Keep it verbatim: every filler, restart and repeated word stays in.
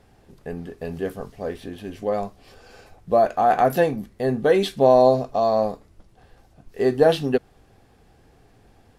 in, in different places as well. But I, I think in baseball, uh, it doesn't